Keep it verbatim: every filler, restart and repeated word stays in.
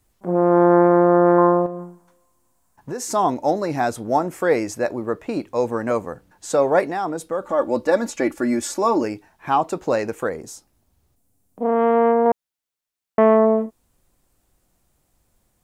This song only has one phrase that we repeat over and over. So right now, Miss Burkhart will demonstrate for you slowly how to play the phrase.